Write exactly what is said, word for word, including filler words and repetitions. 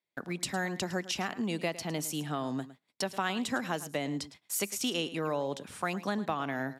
returned to her Chattanooga, Tennessee home to find her husband, sixty-eight-year-old Franklin Bonner,